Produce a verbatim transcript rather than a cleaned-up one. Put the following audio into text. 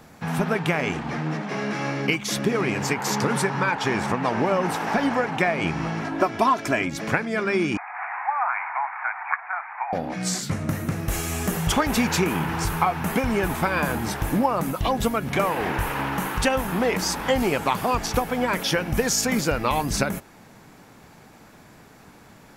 For the game. Experience exclusive matches from the world's favourite game, the Barclays Premier League. Sports. twenty teams, a billion fans, one ultimate goal. Don't miss any of the heart-stopping action this season on Set.